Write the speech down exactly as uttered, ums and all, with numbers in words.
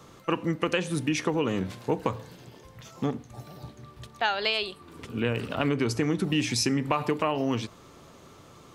Me protege dos bichos que eu vou lendo. Opa. Não... Tá, leia aí. Leia aí. Ai, meu Deus, tem muito bicho. Você me bateu pra longe.